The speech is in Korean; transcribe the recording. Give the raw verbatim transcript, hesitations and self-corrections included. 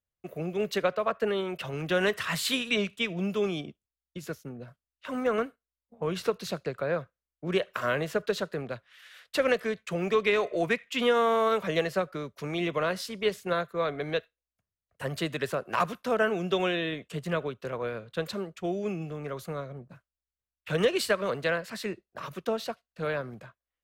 공동체가 떠받드는 경전을 다시 읽기 운동이 있었습니다. 혁명은 어디서부터 시작될까요? 우리 안에서부터 시작됩니다. 최근에 그 종교개혁 오백 주년 관련해서 그 국민일보나 씨비에스나 그 몇몇 단체들에서 나부터라는 운동을 개진하고 있더라고요. 전 참 좋은 운동이라고 생각합니다. 변혁의 시작은 언제나 사실 나부터 시작되어야 합니다.